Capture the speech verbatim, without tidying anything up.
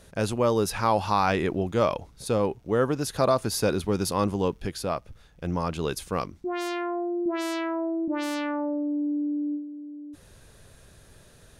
as well as how high it will go. So wherever this cutoff is set is where this envelope picks up and modulates from.